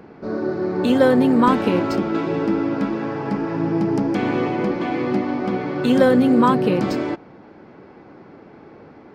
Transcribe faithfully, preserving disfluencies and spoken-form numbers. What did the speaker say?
E-learning market. E-learning market.